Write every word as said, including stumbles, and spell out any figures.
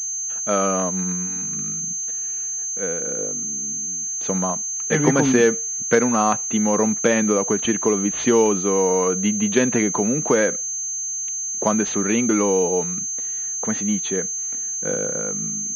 Uhm, ehm, insomma, E è lui come con se per un attimo, rompendo da quel circolo vizioso di, di gente che comunque, quando è sul ring, lo, come si dice, ehm,